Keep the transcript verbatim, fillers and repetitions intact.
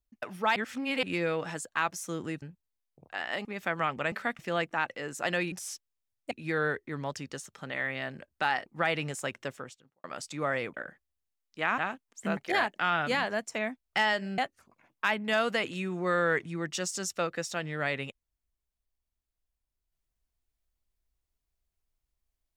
Right from you has absolutely, uh, me if I'm wrong, but I correct. feel like that is, I know you, you're, you're multidisciplinarian, but writing is like the first and foremost. You are a writer. Yeah. Is that yeah. Um, yeah, that's fair. And yep. I know that you were, you were just as focused on your writing